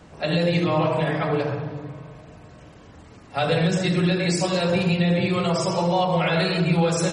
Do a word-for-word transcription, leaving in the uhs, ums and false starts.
الذي باركنا حوله، هذا المسجد الذي صلى فيه نبينا صلى الله عليه وسلم